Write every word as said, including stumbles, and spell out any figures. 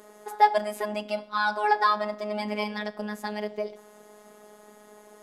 പ്രതിസന്ധിക്കും ആഗോളതാപനത്തിനുമെതിരെ നടക്കുന്ന സമരത്തിൽ